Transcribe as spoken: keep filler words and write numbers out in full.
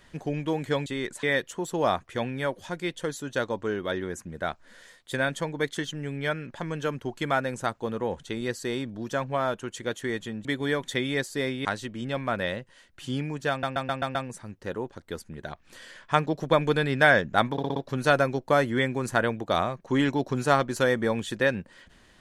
공동경지의 초소화, 병력 화기 철수 작업을 완료했습니다. 지난 천구백칠십육 년 판문점 도끼 만행 사건으로 제이에스에이 무장화 조치가 취해진 수비구역 제이에스에이 사십이 년 만에 비무장 상태로 바뀌었습니다. 한국 국방부는 이날 남북 군사당국과 유엔군 사령부가 구일구 군사합의서에 명시된